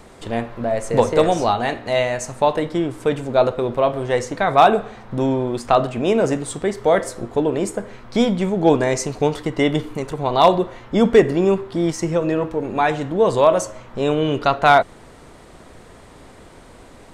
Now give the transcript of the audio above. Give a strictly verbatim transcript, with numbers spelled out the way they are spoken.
Né? Da S S S. Bom, então vamos lá, né? É, essa foto aí que foi divulgada pelo próprio Jaircy Carvalho, do estado de Minas e do Super Esportes, o colunista, que divulgou, né, esse encontro que teve entre o Ronaldo e o Pedrinho, que se reuniram por mais de duas horas em um Qatar